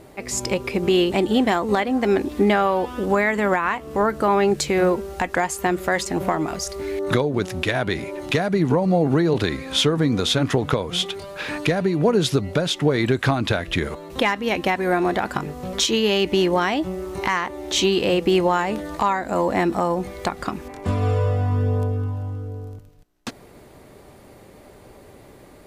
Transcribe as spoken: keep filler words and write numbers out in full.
It could be an email letting them know where they're at. We're going to address them first and foremost. Go with Gabby. Gabby Romo Realty, serving the Central Coast. Gabby, what is the best way to contact you? Gabby at Gabby Romo dot com. G A B Y at G A B Y R O M O dot com.